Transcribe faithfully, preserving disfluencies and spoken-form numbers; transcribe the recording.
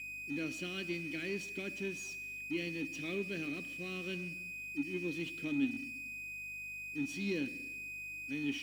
Und er sah den Geist Gottes wie eine Taube herabfahren und über sich kommen. Und siehe, eine